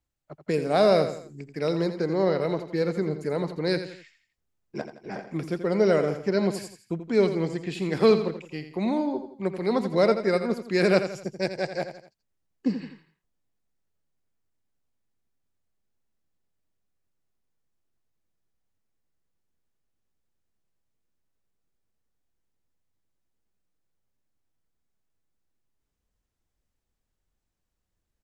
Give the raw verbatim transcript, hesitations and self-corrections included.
a pedradas, literalmente, ¿no? Agarramos piedras y nos tiramos con ellas. La, la, me estoy acordando, la verdad es que éramos estúpidos, no sé qué chingados, porque ¿cómo nos poníamos a jugar a tirarnos piedras?